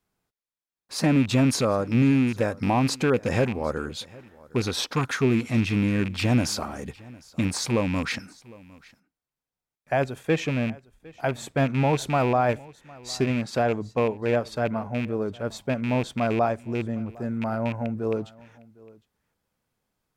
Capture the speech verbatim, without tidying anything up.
Sammy Gensaw knew that monster at the headwaters was a structurally engineered genocide in slow motion. As a fisherman, I've spent most of my life sitting inside of a boat right outside my home village. I've spent most of my life living within my own home village.